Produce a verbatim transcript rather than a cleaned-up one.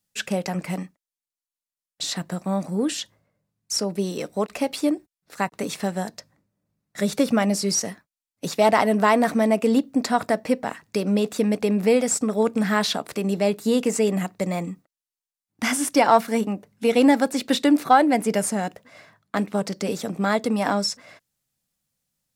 keltern können. Chaperon Rouge? So wie Rotkäppchen? Fragte ich verwirrt. Richtig, meine Süße. Ich werde einen Wein nach meiner geliebten Tochter Pippa, dem Mädchen mit dem wildesten roten Haarschopf, den die Welt je gesehen hat, benennen. Das ist ja aufregend. Verena wird sich bestimmt freuen, wenn sie das hört, antwortete ich und malte mir aus,